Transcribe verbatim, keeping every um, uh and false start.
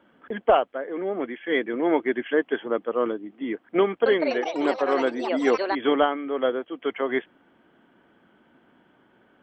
Il Papa è un uomo di fede, un uomo che riflette sulla parola di Dio. Non prende una parola di Dio isolandola da tutto ciò che